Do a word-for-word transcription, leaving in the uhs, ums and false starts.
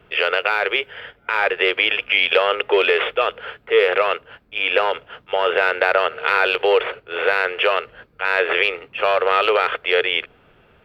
آذربایجان غربی، اردبیل، گیلان، گلستان، تهران، ایلام، مازندران، البرز، زنجان، قزوین، چهارمحال و بختیاری